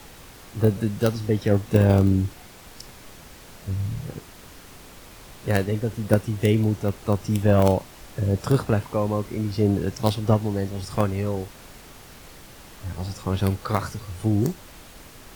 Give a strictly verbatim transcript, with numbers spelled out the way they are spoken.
dat, dat, dat is een beetje ook de... Um, uh, ja, ik denk dat die, dat die weemoed, dat, dat die wel uh, terug blijft komen. Ook in die zin, het was op dat moment was het gewoon heel... Ja, was het gewoon zo'n krachtig gevoel.